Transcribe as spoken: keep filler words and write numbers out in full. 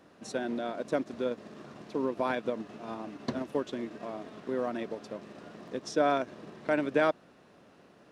and uh, attempted to to revive them, um, and unfortunately uh, we were unable to. It's uh, kind of adapt.